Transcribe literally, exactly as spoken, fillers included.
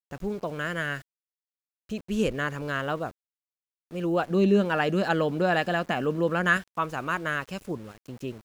แต่พุ่งตรงนะนาพี่พี่เห็นนาทำงานแล้วแบบไม่รู้อะด้วยเรื่องอะไรด้วยอารมณ์ด้วยอะไรก็แล้วแต่รวมๆแล้วนะความสามารถนาแค่ฝุ่นว่ะจริง